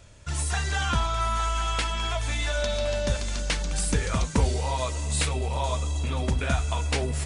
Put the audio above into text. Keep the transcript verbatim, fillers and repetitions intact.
Say I go hard, so hard, know that I go